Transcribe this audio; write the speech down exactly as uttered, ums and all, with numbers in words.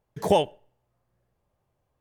Quote,